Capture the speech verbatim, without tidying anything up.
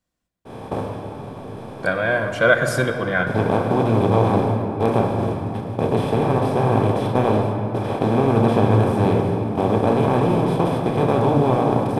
تمام، شارح السيليكون يعني. بتبقى كودنج برضه ووتر بروف. الشريحة نفسها اللي بتشتغل الميموري ده شغال ازاي؟ هو بيبقى ليها ليه سوفت كده جوه